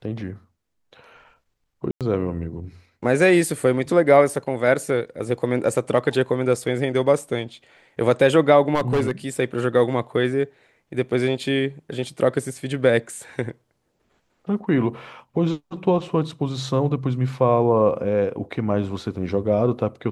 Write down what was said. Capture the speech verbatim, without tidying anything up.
Entendi. Pois é, meu amigo. Mas é isso, foi muito legal essa conversa, as recomenda- essa troca de recomendações rendeu bastante. Eu vou até jogar alguma coisa Uhum. aqui, sair pra jogar alguma coisa e depois a gente, a gente troca esses feedbacks. Tranquilo. Pois eu estou à sua disposição. Depois me fala, é, o que mais você tem jogado, tá? Porque eu